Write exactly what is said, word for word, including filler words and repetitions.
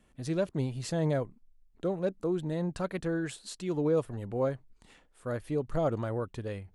As he left me, he sang out, "Don't let those Nantucketers steal the whale from you, boy, for I feel proud of my work today."